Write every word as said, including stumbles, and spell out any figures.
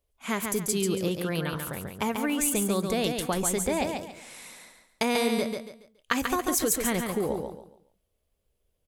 have to do a grain offering every single day, twice a day. And I thought this was kind of cool.